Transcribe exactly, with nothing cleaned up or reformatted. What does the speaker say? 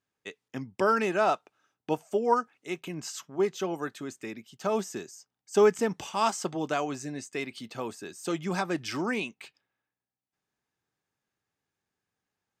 and burn it up before it can switch over to a state of ketosis. So it's impossible that was in a state of ketosis. So you have a drink